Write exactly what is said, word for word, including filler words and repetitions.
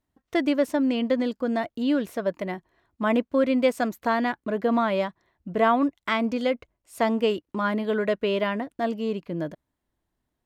പത്ത് ദിവസം നീണ്ടുനിൽക്കുന്ന ഈ ഉത്സവത്തിന് മണിപ്പൂരിന്റെ സംസ്ഥാന മൃഗമായ ബ്രൗൺ ആന്റിലഡ് സംഗൈ മാനുകളുടെ പേരാണ് നൽകിയിരിക്കുന്നത്.